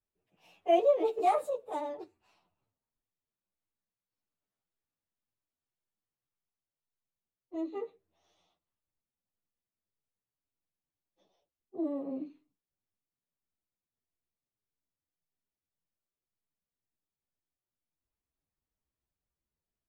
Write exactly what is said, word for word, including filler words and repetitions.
Öyle mi? Gerçekten mi? Hı hı. Hmm.